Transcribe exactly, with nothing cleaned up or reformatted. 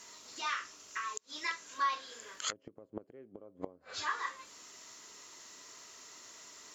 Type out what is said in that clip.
Я Алина Марина. Хочу посмотреть «Брат два». Сначала